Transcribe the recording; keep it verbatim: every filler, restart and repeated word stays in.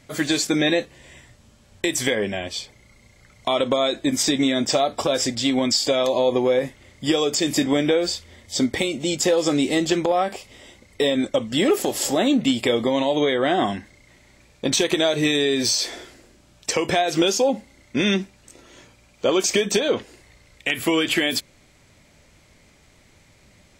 For just a minute, it's very nice. Autobot insignia on top, classic G one style all the way. Yellow tinted windows, some paint details on the engine block, and a beautiful flame deco going all the way around. And checking out his Topaz missile, hmm, that looks good too. And fully trans.